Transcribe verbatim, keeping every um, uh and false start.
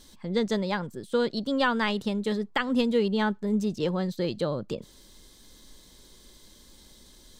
很认真的样子，说一定要那一天就是当天就一定要登记结婚，所以就点